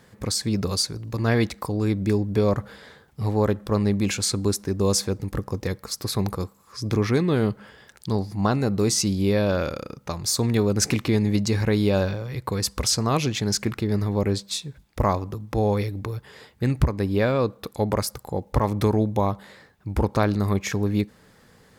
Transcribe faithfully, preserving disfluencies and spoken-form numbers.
про свій досвід. Бо навіть коли Білл Берр говорить про найбільш особистий досвід, наприклад, як в стосунках з дружиною, ну, в мене досі є там сумніви, наскільки він відіграє якогось персонажа, чи наскільки він говорить правду. Бо, якби, він продає от образ такого правдоруба, брутального чоловіка.